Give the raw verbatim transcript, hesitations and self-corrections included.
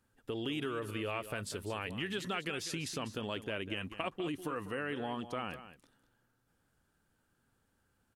the leader of the offensive line. You're just not going to see something like that again, probably for a very long time.